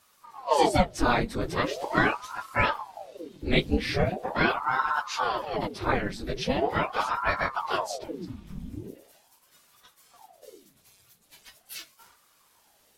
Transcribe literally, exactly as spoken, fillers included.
Use a zip tie to attach the wheel to the frame, making sure the wheel rim of the chain and the tires of the chain wheel doesn't rev up against it.